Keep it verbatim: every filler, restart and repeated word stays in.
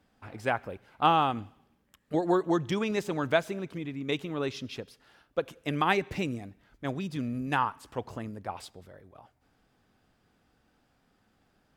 Exactly. Um, we're, we're, we're doing this and we're investing in the community, making relationships. But in my opinion, man, we do not proclaim the gospel very well.